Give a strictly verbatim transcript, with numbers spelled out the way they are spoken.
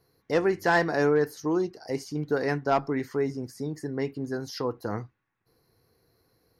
Every time I read through it, I seemed to end up rephrasing things and making them shorter.